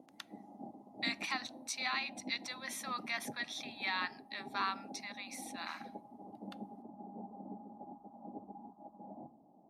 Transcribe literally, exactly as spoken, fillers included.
Y Celtiaid, y Dywysoges Gwenllian, y fam Teresa.